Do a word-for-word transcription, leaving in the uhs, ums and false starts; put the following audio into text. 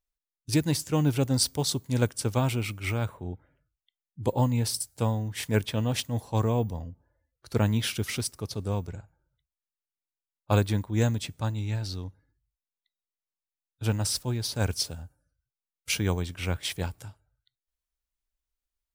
Z jednej strony w żaden sposób nie lekceważysz grzechu, bo on jest tą śmiercionośną chorobą, która niszczy wszystko, co dobre. Ale dziękujemy Ci, Panie Jezu, że na swoje serce przyjąłeś grzech świata.